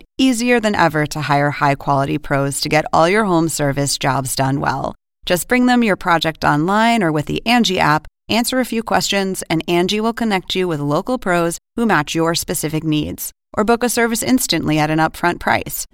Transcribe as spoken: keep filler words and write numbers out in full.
easier than ever to hire high-quality pros to get all your home service jobs done well. Just bring them your project online or with the Angie app, answer a few questions, and Angie will connect you with local pros who match your specific needs. Or book a service instantly at an upfront price.